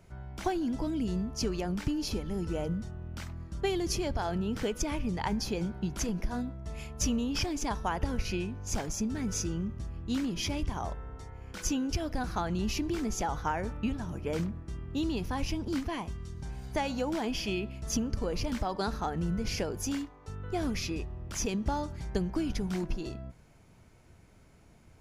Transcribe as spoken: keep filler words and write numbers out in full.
欢迎光临九阳冰雪乐园。为了确保您和家人的安全与健康，请您上下滑道时小心慢行，以免摔倒。请照看好您身边的小孩与老人，以免发生意外。在游玩时，请妥善保管好您的手机、钥匙、钱包等贵重物品。